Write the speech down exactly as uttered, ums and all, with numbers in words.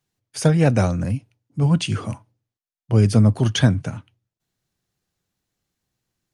W sali jadalnej było cicho, bo jedzono kurczęta.